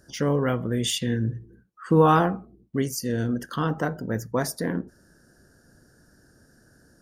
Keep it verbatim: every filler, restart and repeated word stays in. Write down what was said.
Industrial Revolution, Hua resumed contact with Western